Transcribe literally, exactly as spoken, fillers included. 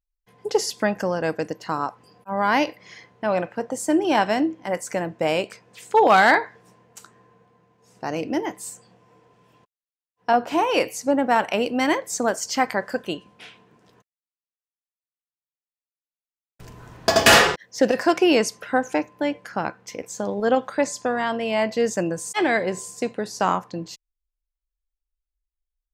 and just sprinkle it over the top. All right, now we're going to put this in the oven, and it's going to bake for about eight minutes. Okay, it's been about eight minutes, so let's check our cookie. So the cookie is perfectly cooked. It's a little crisp around the edges, and the center is super soft and